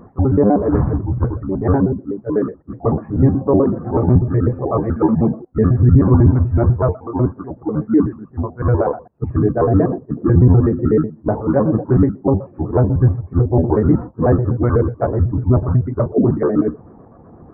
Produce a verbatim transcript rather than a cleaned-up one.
considerar el el conocimiento y naturalmente eso aumenta mucho. Y el enseñamiento de nuestras los conocidos que hemos de la sociedad allá, en términos de que las grandes proyectos, sus grandes desafíos como el I S, la escuela está en una política pública en el